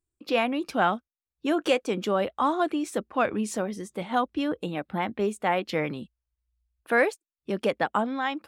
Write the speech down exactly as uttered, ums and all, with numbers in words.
January twelfth, you'll get to enjoy all these support resources to help you in your plant-based diet journey. First, you'll get the online